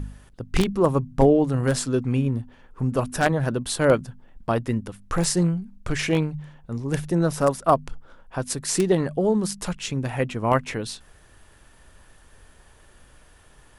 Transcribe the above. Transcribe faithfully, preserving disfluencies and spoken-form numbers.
The people of a bold and resolute mien, whom D'Artagnan had observed, by dint of pressing, pushing, and lifting themselves up, had succeeded in almost touching the hedge of archers.